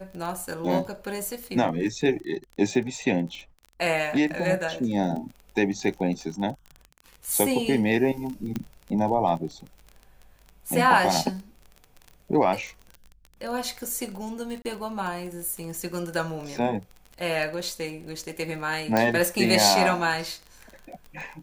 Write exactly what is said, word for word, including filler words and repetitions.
Nossa, É. louca por esse Não, filme. esse é, esse é viciante. É, E ele é também verdade. tinha, teve sequências, né? Só que o Sim, primeiro é in- in- inabalável, assim. É você incomparável. acha? Eu acho. Eu acho que o segundo me pegou mais, assim, o segundo da Múmia. Sério. É, gostei, gostei, teve mais. Né? Ele Parece que tem investiram a, mais.